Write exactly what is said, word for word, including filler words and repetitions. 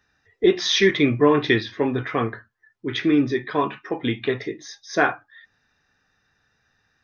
It's shooting branches from the trunk, which means it can't properly get its sap.